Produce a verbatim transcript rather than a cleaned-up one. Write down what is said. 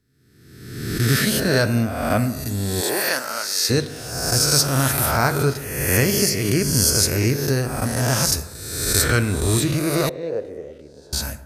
En, en, Sid, als das danach gefragt wird, welches Erlebnis das Erlebte am Ende hatte. Es können positive wie auch negative Erlebnisse sein.